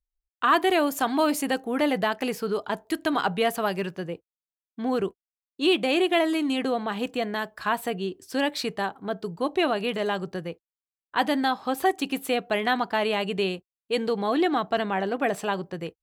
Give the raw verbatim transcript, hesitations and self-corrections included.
ಆದರೆ ಅವು ಸಂಭವಿಸಿದ ಕೂಡಲೇ ದಾಖಲಿಸುವುದು ಅತ್ಯುತ್ತಮ ಅಭ್ಯಾಸವಾಗಿರುತ್ತದೆ. ಮೂರು. ಈ ಡೈರಿಗಳಲ್ಲಿ ನೀಡುವ ಮಾಹಿತಿಯನ್ನ ಖಾಸಗಿ, ಸುರಕ್ಷಿತ ಮತ್ತು ಗೋಪ್ಯವಾಗಿ ಇಡಲಾಗುತ್ತದೆ. ಅದನ್ನ ಹೊಸ ಚಿಕಿತ್ಸೆಯ ಪರಿಣಾಮಕಾರಿಯಾಗಿದೆಯೇ ಎಂದು ಮೌಲ್ಯಮಾಪನ ಮಾಡಲು ಬಳಸಲಾಗುತ್ತದೆ.